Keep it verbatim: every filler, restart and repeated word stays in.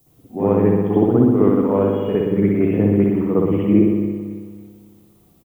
Was it open protocol specification which you publicly